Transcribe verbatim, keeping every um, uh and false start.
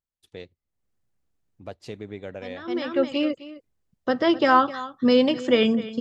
पे बच्चे भी बिगड़ रहे है हैं। ना मैं क्योंकि पता है क्या, मेरी ना एक फ्रेंड थी,